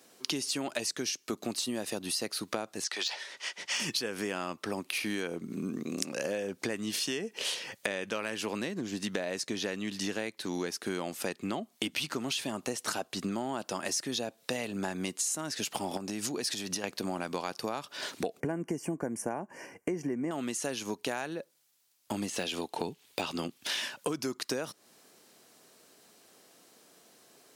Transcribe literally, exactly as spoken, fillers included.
Question, est-ce que je peux continuer à faire du sexe ou pas, parce que j'avais un plan cul euh, euh, planifié euh, dans la journée, donc je me dis bah est-ce que j'annule direct ou est-ce que en fait non. Et puis comment je fais un test rapidement, attends, est-ce que j'appelle ma médecin, est-ce que je prends rendez-vous, est-ce que je vais directement au laboratoire, bon, plein de questions comme ça, et je les mets en message vocal, en messages vocaux, pardon, au docteur.